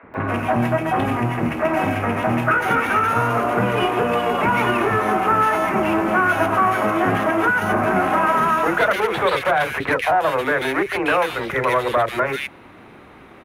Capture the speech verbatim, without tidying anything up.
We've got to move sort of fast to get all of them in. Ricky Nelson came along about nineteen.